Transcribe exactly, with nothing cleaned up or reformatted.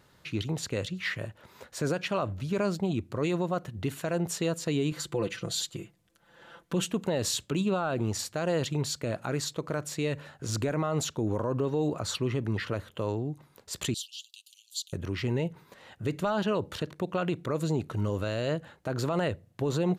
římské říše se začala výrazněji projevovat diferenciace jejich společnosti. Postupné splývání staré římské aristokracie s germánskou rodovou a služební šlechtou, s příslušníky královské družiny, vytvářelo předpoklady pro vznik nové, takzvané pozemkové